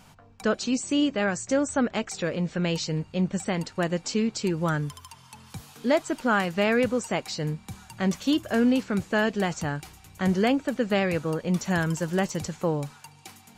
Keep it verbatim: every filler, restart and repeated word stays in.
You see, there are still some extra information in percent whether two to one. Let's apply variable section, and keep only from third letter, and length of the variable in terms of letter to four.